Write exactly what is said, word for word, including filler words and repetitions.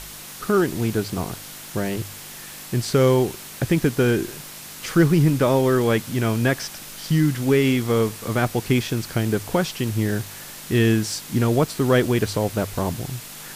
currently does not, right? And so I think that the trillion dollar, like, you know, next huge wave of, of applications kind of question here is, you know, what's the right way to solve that problem?